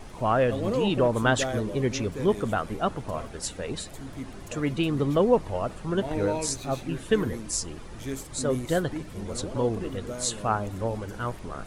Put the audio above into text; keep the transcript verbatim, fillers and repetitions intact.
acquired indeed all the masculine energy of look about the upper part of his face, to redeem the lower part from an appearance of effeminacy, so delicately was it molded in its fine Norman outline.